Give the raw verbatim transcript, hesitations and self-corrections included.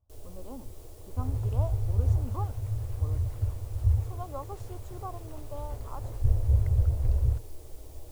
오늘은 기성길에 오르신 분 모여주세요. 새벽 여섯 시에 출발했는데 아직